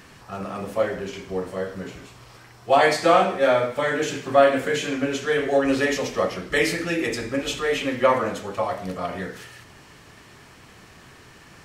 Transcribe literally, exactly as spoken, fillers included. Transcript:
on the, on the Fire District Board of Fire Commissioners. Why it's done? Uh, Fire districts provide an efficient administrative organizational structure. Basically, it's administration and governance we're talking about here.